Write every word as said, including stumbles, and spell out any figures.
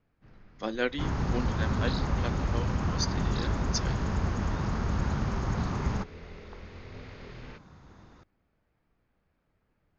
Valerie wohnt in einem alten Plattenbau aus D D R-Zeiten.